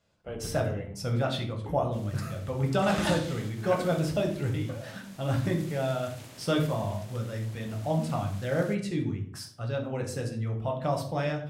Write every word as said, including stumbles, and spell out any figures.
seven. So we've actually got quite a long way to go. But we've done episode three. We've got to episode three. And I think uh, so far, well, they've been on time. They're every two weeks. I don't know what it says in your podcast player,